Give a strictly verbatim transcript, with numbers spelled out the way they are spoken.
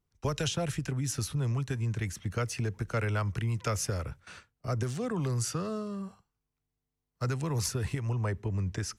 Poate așa ar fi trebuit să sune multe dintre explicațiile pe care le-am primit aseară. Adevărul însă, adevărul însă e mult mai pământesc